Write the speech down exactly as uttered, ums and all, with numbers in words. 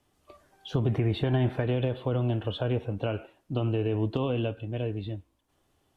Sus divisiones inferiores fueron en Rosario Central, donde debutó en la Primera División.